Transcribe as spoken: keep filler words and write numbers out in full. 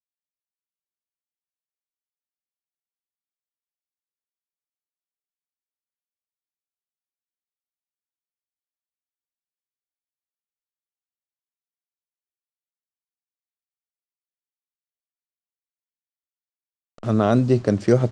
انا عندي كان في واحد